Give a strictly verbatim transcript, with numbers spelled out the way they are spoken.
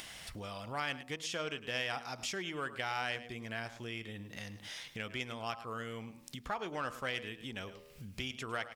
as well. And Ryan, good show today. I, I'm sure you were a guy being an athlete and, and, you know, being in the locker room. You probably weren't afraid to, you know, be direct